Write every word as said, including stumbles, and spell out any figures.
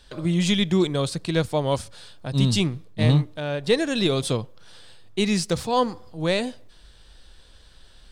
We usually do in our secular form of uh, teaching mm. and mm-hmm. uh, generally also, it is the form where